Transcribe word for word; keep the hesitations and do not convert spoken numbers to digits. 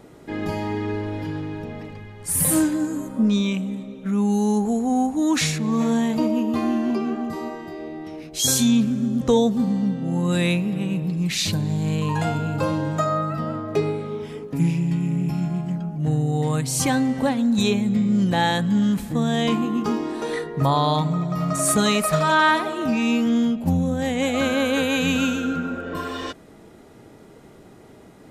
思念如水，心动为谁？日暮乡关雁南飞，梦随彩云归。